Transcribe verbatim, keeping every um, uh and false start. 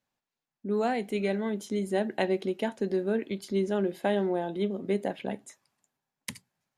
Lua est également utilisable avec les cartes de vol utilisant le firmware libre Betaflight.